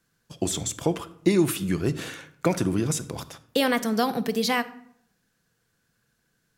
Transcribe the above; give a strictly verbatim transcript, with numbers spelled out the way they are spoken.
au sens propre et au figuré, quand elle ouvrira sa porte. Et en attendant, on peut déjà